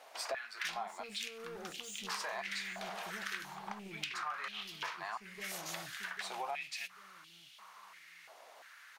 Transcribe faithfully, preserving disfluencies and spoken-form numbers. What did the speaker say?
Stands at the moment. Set. We can tidy it up a bit now. So what I intend...